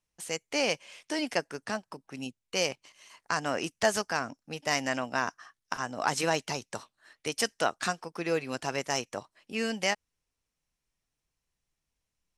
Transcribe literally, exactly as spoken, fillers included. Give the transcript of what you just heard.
せて、とにかく韓国に行って、あの、行ったぞ感みたいなのが、あの、味わいたいと。で、ちょっと韓国料理も食べたいというんで